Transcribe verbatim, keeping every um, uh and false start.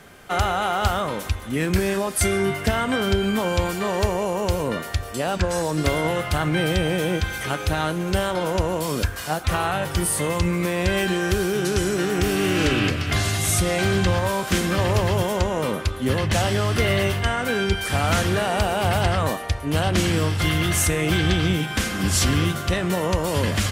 夢をつかむ者野望のため刀を赤く染める戦国の世が世であるから何を犠牲にしても